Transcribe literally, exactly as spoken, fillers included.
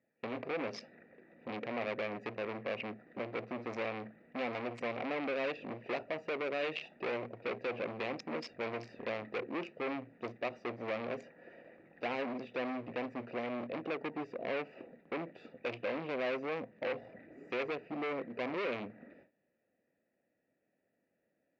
Wie drin ist. Von den Kameragängen sind bei den Forschen noch dazu zu sagen, ja, dann gibt es noch einen anderen Bereich, einen Flachwasserbereich, der gleichzeitig am wärmsten ist, weil das ja der Ursprung des Bachs sozusagen ist. Da halten sich dann die ganzen kleinen Entlerguppies auf und erstaunlicherweise auch sehr, sehr viele Garnelen.